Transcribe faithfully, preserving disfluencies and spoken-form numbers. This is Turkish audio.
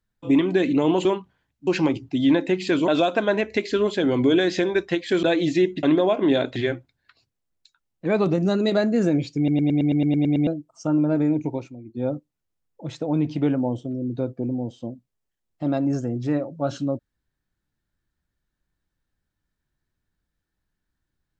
Benim de inanılmaz hoşuma gitti. Yine tek sezon. Ya zaten ben hep tek sezon seviyorum. Böyle senin de tek sezon daha izleyip bir anime var mı ya Hatice? Evet, o dediğin animeyi ben de izlemiştim. Kısa animeler benim çok hoşuma gidiyor. O işte on iki bölüm olsun, yirmi dört bölüm olsun. Hemen izleyince başında